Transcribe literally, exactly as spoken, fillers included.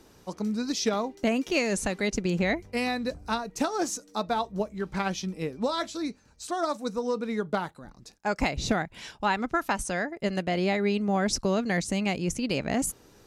Welcome to the show. Thank you. So great to be here. And uh, tell us about what your passion is. Well, actually, start off with a little bit of your background. Okay, sure. Well, I'm a professor in the Betty Irene Moore School of Nursing at U C Davis.